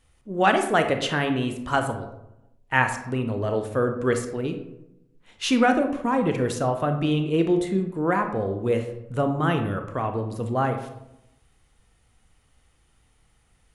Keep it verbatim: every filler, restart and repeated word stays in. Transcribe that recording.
"What is like a Chinese puzzle?" asked Lena Luddleford briskly. She rather prided herself on being able to grapple with the minor problems of life.